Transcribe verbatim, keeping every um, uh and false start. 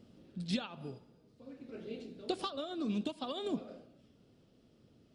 Diabo. Fala aqui pra gente, então. Tô falando, não tô falando?